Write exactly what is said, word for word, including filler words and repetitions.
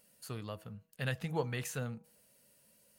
Absolutely love him. And I think what makes him